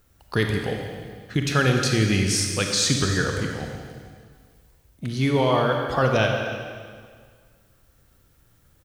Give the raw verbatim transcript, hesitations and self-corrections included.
great people who turn into these like superhero people. You are part of that